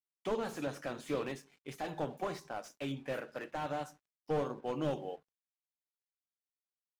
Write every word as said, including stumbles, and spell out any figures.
Todas las canciones están compuestas e interpretadas por Bonobo.